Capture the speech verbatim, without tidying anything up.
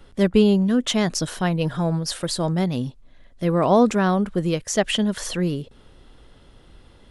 There being no chance of finding homes for so many, they were all drowned with the exception of three.